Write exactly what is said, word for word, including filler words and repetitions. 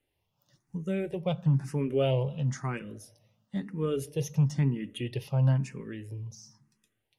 Although the weapon performed well in trials, it was discontinued due to financial reasons.